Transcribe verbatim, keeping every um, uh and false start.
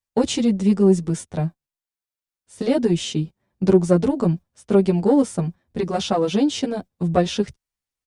Очередь двигалась быстро. Следующий, друг за другом, строгим голосом приглашала женщина в больших